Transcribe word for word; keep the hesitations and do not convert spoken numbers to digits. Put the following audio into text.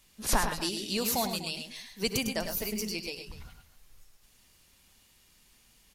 family Euphoniinae within the Fringillidae.